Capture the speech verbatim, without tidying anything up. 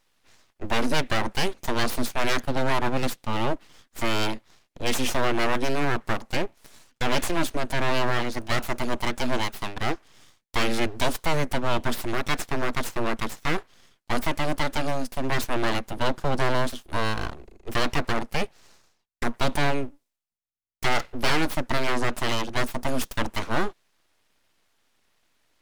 Veľkej party, to vlastne sme nejakú dobu robili spolu v Ježišovej narodeniny party a väčšinou sme to robili že dvadsiateho tretieho decembra, takže dovtedy to bolo proste matacka, matacka, matacka. dvadsiateho tretieho decembra sme mali tú veľkú udalosť, veľké party a potom tá Vianoce pre nás začali až dvadsiateho štvrtého